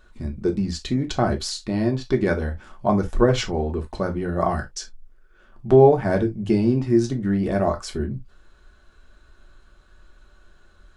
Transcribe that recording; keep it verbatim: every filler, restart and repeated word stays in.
that these two types stand together on the threshold of clavier art. Bull had gained his degree at Oxford,